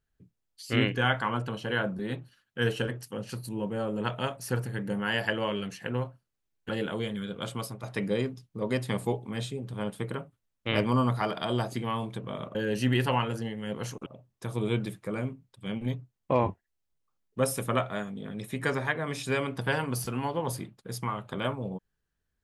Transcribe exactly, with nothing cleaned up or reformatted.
السي في امم. بتاعك، عملت مشاريع قد ايه، آه، شاركت في انشطه طلابيه ولا لا، سيرتك الجامعيه حلوه ولا مش حلوه. قليل قوي يعني، ما تبقاش مثلا تحت الجيد، لو جيت فيما فوق ماشي، انت فاهم الفكره. امم. هيضمنوا انك على الاقل هتيجي معاهم، تبقى آه، جي بي اي طبعا لازم ما يبقاش قليل. تاخد وتدي في الكلام، انت فاهمني. اه. بس فلا يعني يعني في كذا حاجه مش زي ما انت فاهم، بس الموضوع بسيط، اسمع الكلام